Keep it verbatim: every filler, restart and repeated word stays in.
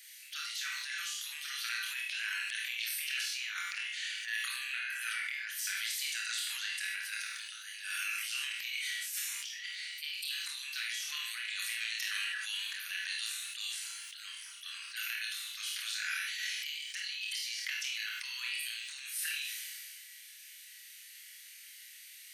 diciamo dello scontro tra due clan, e il film si apre eh, con una ragazza vestita da sposa interpretata appunto da Lawson che fugge e incontra il suo amore, che ovviamente non è l'uomo che avrebbe dovuto non voluto, non avrebbe dovuto sposare, e da lì si scatena poi un conflitto.